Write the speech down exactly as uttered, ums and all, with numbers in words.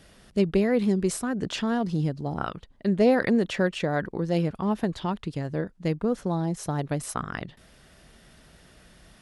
They buried him beside the child he had loved, and there in the churchyard where they had often talked together, they both lie side by side.